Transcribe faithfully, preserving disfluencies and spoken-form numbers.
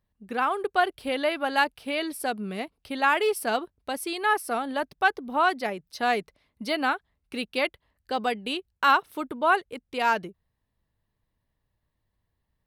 Ground पर खेलय वला खेलसबमे खिलाड़ीसब पसीनासँ लथपथ भऽ जाइत छथि जेना क्रिकेट, कबड्डी आ फुटबॉल इत्यादि।